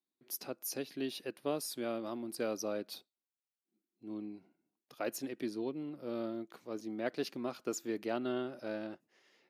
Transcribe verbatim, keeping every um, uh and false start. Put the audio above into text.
Gibt es tatsächlich etwas, wir haben uns ja seit nun dreizehn Episoden äh, quasi merklich gemacht, dass wir gerne äh,